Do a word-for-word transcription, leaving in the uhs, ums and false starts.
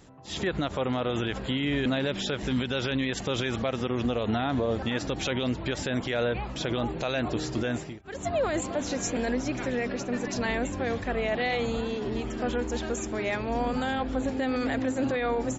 Świetna forma rozrywki. Najlepsze w tym wydarzeniu jest to, że jest bardzo różnorodna, bo nie jest to przegląd piosenki, ale przegląd talentów studenckich. Bardzo miło jest patrzeć na ludzi, którzy jakoś tam zaczynają swoją karierę i, i tworzą coś po swojemu. No, poza tym prezentują